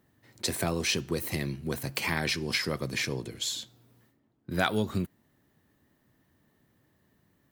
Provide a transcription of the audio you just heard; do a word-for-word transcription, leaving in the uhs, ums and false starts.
to fellowship with him with a casual shrug of the shoulders. That will conclude